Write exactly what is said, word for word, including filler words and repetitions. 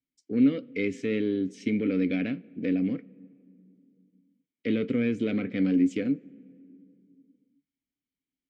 Uno es el símbolo de Gaara, del amor. El otro es la marca de maldición.